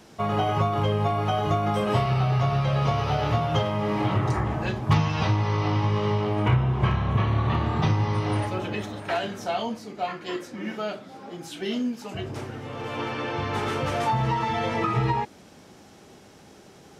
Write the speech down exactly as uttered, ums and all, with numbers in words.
Also richtig geile Sounds und dann geht es über in Swing, so mit